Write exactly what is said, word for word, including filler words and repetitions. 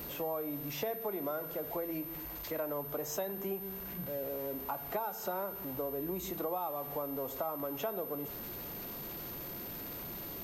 suoi discepoli, ma anche a quelli che erano presenti eh, a casa dove lui si trovava quando stava mangiando con i